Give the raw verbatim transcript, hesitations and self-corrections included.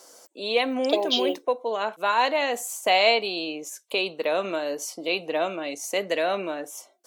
E é muito, Entendi. muito popular. Várias séries, K-dramas, J-dramas, C-dramas